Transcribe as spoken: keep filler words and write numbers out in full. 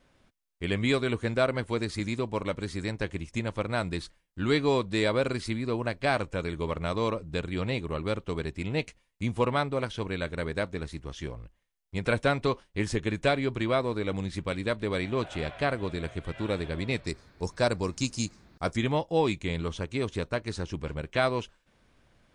El envío de los gendarmes fue decidido por la presidenta Cristina Fernández, luego de haber recibido una carta del gobernador de Río Negro, Alberto Beretilnec, informándola sobre la gravedad de la situación. Mientras tanto, el secretario privado de la Municipalidad de Bariloche, a cargo de la jefatura de gabinete, Oscar Borquiqui, afirmó hoy que en los saqueos y ataques a supermercados